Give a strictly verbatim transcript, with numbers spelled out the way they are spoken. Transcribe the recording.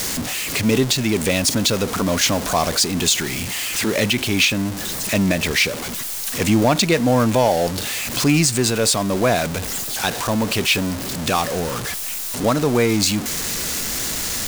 committed to the advancement of the promotional products industry through education and mentorship. If you want to get more involved, please visit us on the web at promo kitchen dot org. One of the ways you